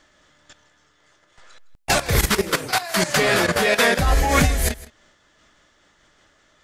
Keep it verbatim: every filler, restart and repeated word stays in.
Viene la policía.